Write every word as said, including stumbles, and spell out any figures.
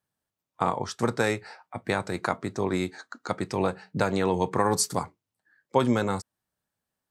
a o štvrtej a piatej kapitoli, kapitole Danielovho proroctva. Poďme na